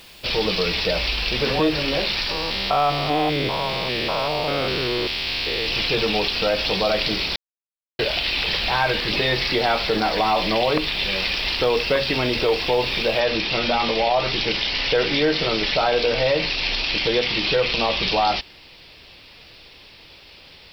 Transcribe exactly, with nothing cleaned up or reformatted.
Pull the bird, yeah. You can more than this? Uh, it's considered more stressful, but I can add it to this, you have some that loud noise. Yeah. So especially when you go close to the head, we turn down the water because their ears are on the side of their head, and so you have to be careful not to blast.